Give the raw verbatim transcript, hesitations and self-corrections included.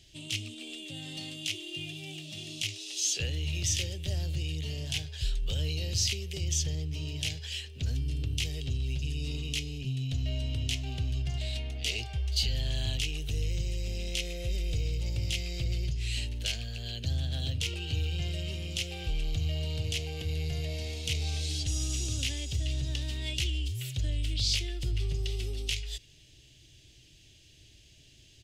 ಸಹಿಸದ ವಿರಹ ಬಯಸಿದೆ ಸನಿಹ ನನ್ನಲ್ಲಿ ಹೆಚ್ಚಾಗಿದೆ